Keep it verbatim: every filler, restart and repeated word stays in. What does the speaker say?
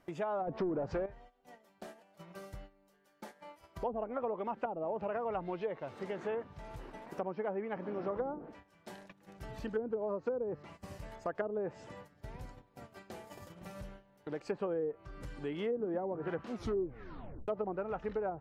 Pillada, churas, eh. Vamos a arrancar con lo que más tarda, vamos a arrancar con las mollejas. Fíjense, estas mollejas divinas que tengo yo acá. Simplemente lo que vamos a hacer es sacarles el exceso de, de hielo y de agua que se les puso. Trato de mantenerlas siempre